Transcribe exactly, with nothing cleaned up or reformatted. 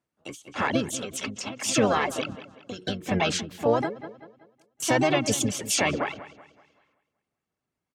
Part is it's contextualising the information for them so they don't dismiss it straight away.